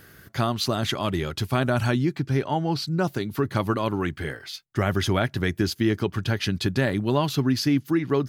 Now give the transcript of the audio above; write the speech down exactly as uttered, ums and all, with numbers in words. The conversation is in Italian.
com slash audio to find out how you could pay almost nothing for covered auto repairs. Drivers who activate this vehicle protection today will also receive free road